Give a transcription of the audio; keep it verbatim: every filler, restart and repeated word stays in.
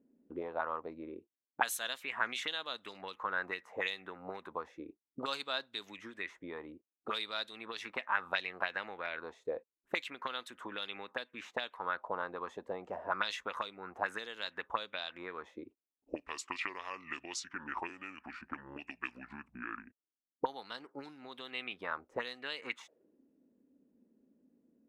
قرار بگیری. از طرفی همیشه نباید دنبال کننده ترند و مد باشی. گاهی باید به وجودش بیاری. گاهی باید اونی باشی که اولین قدمو برداشته. فکر میکنم تو طولانی مدت بیشتر کمک کننده باشه تا اینکه همش بخوای منتظر رد پای بقیه باشی. خب پس تو چرا هر لباسی که میخوای نمیپوشی که مدو به وجود بیاری؟ بابا من اون مدو نمیگم. ترندهای اج